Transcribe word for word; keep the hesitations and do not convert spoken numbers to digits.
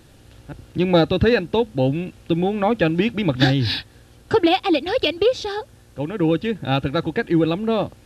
Nhưng mà tôi thấy anh tốt bụng, tôi muốn nói cho anh biết bí mật này. Không lẽ anh lại nói cho anh biết sao? Cậu nói đùa chứ. À thật ra cô Cách yêu anh lắm đó.